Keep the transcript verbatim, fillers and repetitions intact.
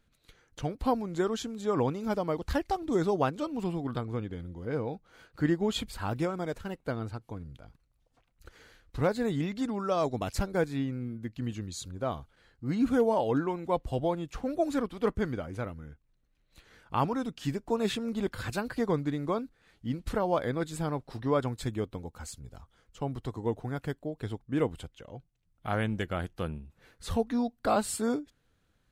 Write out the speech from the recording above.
정파 문제로 심지어 러닝하다 말고 탈당도 해서 완전 무소속으로 당선이 되는 거예요. 그리고 십사 개월 만에 탄핵당한 사건입니다. 브라질의 일기 룰라하고 마찬가지인 느낌이 좀 있습니다. 의회와 언론과 법원이 총공세로 두드려 팹니다. 이 사람을. 아무래도 기득권의 심기를 가장 크게 건드린 건 인프라와 에너지 산업 국유화 정책이었던 것 같습니다. 처음부터 그걸 공약했고 계속 밀어붙였죠. 아웬데가 했던 석유, 가스,